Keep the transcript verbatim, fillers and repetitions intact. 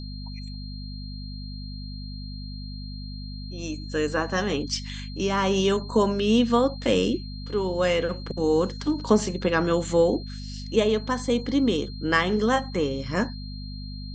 Isso, exatamente. E aí eu comi e voltei pro aeroporto, consegui pegar meu voo. E aí eu passei primeiro na Inglaterra.